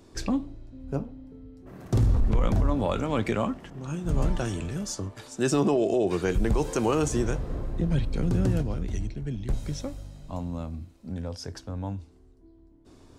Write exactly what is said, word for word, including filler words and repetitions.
Eksmann? Ja. Hvordan var det? Var det ikke rart? Nei, det var deilig, altså. Det er sånn overveldende godt, det må jeg si det. Jeg merket jo det, og jeg var jo egentlig veldig opphisset. Han øh, ville ha sex med en mann.